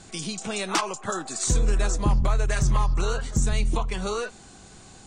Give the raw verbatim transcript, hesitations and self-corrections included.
He playing all the purges. Shooter, that's my brother, that's my blood. Same fucking hood.